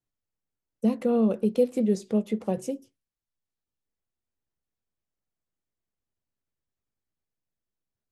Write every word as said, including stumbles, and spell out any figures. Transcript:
D'accord. Et quel type de sport tu pratiques?